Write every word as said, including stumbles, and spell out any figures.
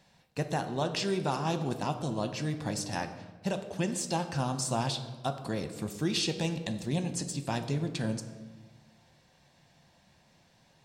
Get that luxury vibe without the luxury price tag. Hit up quince.com slash upgrade for free shipping and three sixty-five day returns.